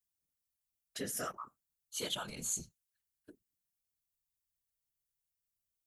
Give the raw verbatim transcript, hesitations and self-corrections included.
这次线上联系。